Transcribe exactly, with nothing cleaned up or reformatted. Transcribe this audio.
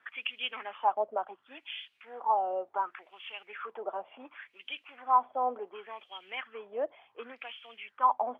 particulier dans la Charente-Maritime pour, euh, ben, pour faire des photographies. Nous découvrons ensemble des endroits merveilleux et nous passons du temps ensemble.